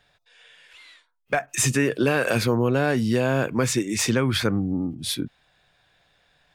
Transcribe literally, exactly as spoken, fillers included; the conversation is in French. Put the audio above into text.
Bah, c'était là, à ce moment-là, il y a moi, c'est c'est là où ça me se